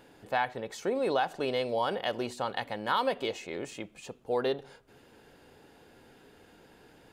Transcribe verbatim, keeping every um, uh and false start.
In fact, an extremely left-leaning one, at least on economic issues. She supported